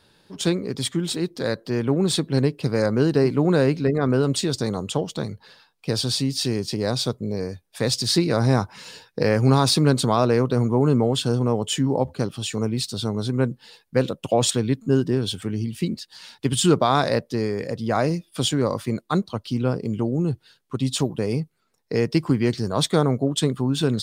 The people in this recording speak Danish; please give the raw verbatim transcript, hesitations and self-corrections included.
ting. Det skyldes et, at Lone simpelthen ikke kan være med i dag. Lone er ikke længere med om tirsdagen og om torsdagen, kan jeg så sige til, til jer sådan øh, faste seere her. Uh, hun har simpelthen så meget at lave. Da hun vågnede i morges, havde hun over tyve opkald fra journalister, så hun har simpelthen valgt at drosle lidt ned. Det er jo selvfølgelig helt fint. Det betyder bare, at, øh, at jeg forsøger at finde andre kilder end Lone på de to dage. Uh, det kunne i virkeligheden også gøre nogle gode ting for udsendelsen.